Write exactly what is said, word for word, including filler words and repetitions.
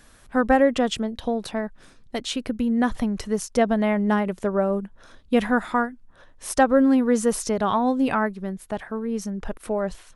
Her better judgment told her that she could be nothing to this debonair knight of the road, yet her heart stubbornly resisted all the arguments that her reason put forth.